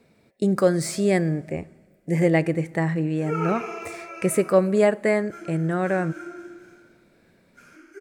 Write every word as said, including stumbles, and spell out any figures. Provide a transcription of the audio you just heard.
inconsciente desde la que te estás viviendo, que se convierten en oro.